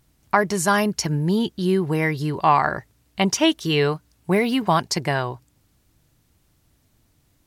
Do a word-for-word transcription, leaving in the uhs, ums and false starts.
are designed to meet you where you are and take you where you want to go.